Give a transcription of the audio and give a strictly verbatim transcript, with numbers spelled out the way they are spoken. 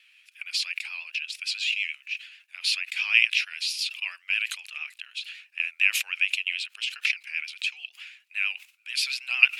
and a psychologist. This is huge. Now, psychiatrists are medical doctors, and therefore they can use a prescription pad as a tool. Now, this is not